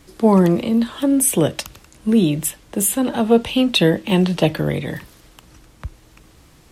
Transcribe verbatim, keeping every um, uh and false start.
Born in Hunslet, Leeds, the son of a painter and a decorator.